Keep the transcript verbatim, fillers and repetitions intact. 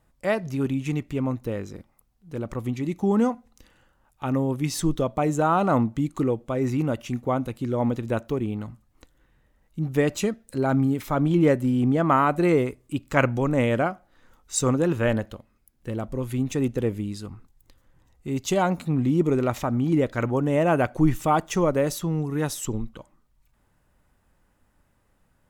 È di origini piemontese, della provincia di Cuneo. Hanno vissuto a Paesana, un piccolo paesino a cinquanta chilometri da Torino. Invece la mia famiglia di mia madre, i Carbonera, sono del Veneto, della provincia di Treviso. E c'è anche un libro della famiglia Carbonera da cui faccio adesso un riassunto.